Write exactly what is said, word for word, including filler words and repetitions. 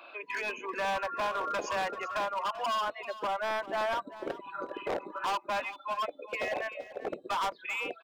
توێژ و لایەنەکان و کەسایەتیەکان و هەموو ئەوانەی لە توانایاندایە هاوکاری و کۆمەک بکێنن بە عەفری